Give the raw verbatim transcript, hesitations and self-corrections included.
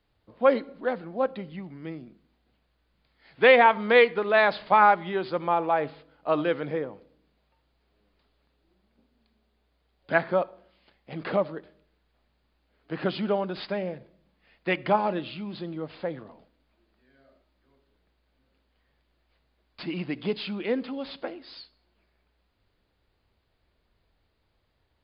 Wait, Reverend, what do you mean? They have made the last five years of my life a living hell. Back up and cover it. Because you don't understand that God is using your Pharaoh to either get you into a space